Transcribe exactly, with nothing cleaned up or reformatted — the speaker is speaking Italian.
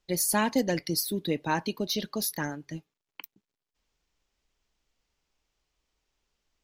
Interessate dal tessuto epatico circostante.